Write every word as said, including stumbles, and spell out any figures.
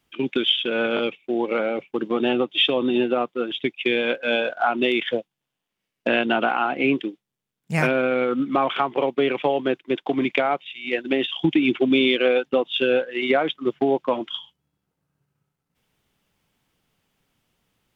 routes uh, voor, uh, voor de Bonaire. Dat is dan inderdaad een stukje uh, A negen uh, naar de A één toe. Ja. Uh, maar we gaan proberen vooral met, met communicatie en de mensen goed te informeren dat ze juist aan de voorkant